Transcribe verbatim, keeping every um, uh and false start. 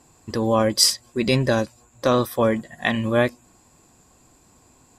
The wards within the Telford and Wreake